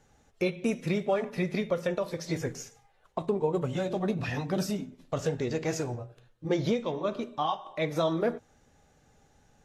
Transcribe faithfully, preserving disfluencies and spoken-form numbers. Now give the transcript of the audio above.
तिरासी पॉइंट तीस तीस परसेंट ऑफ छियासठ। अब तुम कहोगे भैया ये तो बड़ी भयंकर सी परसेंटेज है, कैसे होगा? मैं ये कहूंगा कि आप एग्जाम में